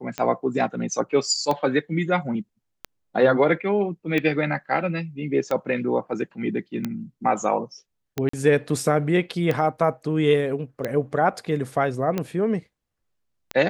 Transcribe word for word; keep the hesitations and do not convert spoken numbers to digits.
começava a cozinhar também, só que eu só fazia comida ruim. Aí agora que eu tomei vergonha na cara, né? Vim ver se eu aprendo a fazer comida aqui nas aulas. Pois é, tu sabia que ratatouille é, um, é o prato que ele faz lá no filme? É,